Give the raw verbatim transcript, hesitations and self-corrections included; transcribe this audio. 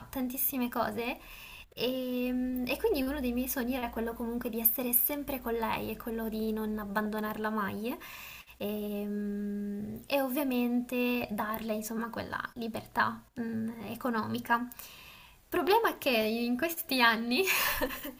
tantissime cose e, e quindi uno dei miei sogni era quello comunque di essere sempre con lei e quello di non abbandonarla mai e, e ovviamente darle insomma quella libertà mm, economica. Il problema è che in questi anni